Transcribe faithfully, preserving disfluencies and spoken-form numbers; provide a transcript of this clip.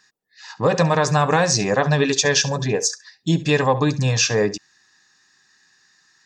В этом разнообразии равно величайший мудрец и первобытнейшее